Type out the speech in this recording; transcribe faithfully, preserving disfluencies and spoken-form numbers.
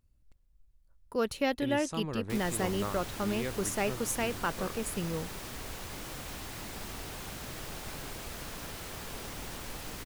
কঠীয়া তোলাৰ কিটিপ নাজানি প্ৰথমে কোঁচাই কোঁচাই পাতকে ছিঙো